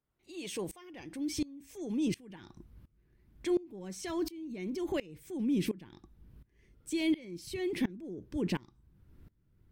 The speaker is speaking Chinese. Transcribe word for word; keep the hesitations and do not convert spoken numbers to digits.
艺术发展中心副秘书长，中国萧军研究会副秘书长，兼任宣传部部长。